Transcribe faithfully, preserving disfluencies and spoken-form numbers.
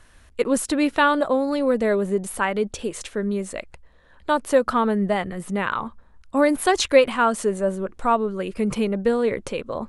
It was to be found only where there was a decided taste for music, not so common then as now, or in such great houses as would probably contain a billiard table.